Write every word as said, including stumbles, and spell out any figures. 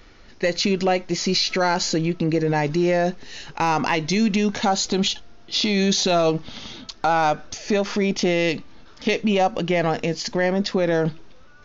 that you'd like to see Strass so you can get an idea. Um, I do do custom sh shoes, so uh, feel free to hit me up again on Instagram and Twitter.